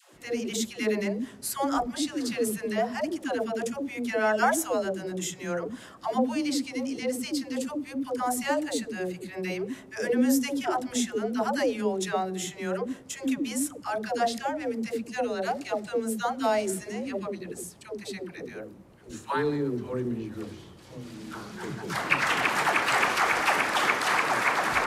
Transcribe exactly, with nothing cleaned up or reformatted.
ilişkilerinin son altmış yıl içerisinde her iki tarafa da çok büyük yararlar sağladığını düşünüyorum. Ama bu ilişkinin ilerisi için de çok büyük potansiyel taşıdığı fikrindeyim. Ve önümüzdeki altmış yılın daha da iyi olacağını düşünüyorum. Çünkü biz arkadaşlar ve müttefikler olarak yaptığımızdan daha iyisini yapabiliriz. Çok teşekkür ediyorum. Finally, the podium is yours.